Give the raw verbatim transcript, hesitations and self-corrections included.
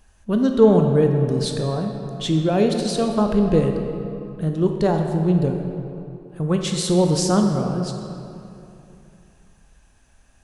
When the dawn reddened the sky, she raised herself up in bed and looked out of the window, and when she saw the sun rise,